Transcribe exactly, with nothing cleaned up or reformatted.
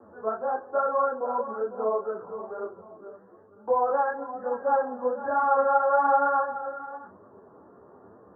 فقط برای ما رضا بخونم بارانی شدن گذشت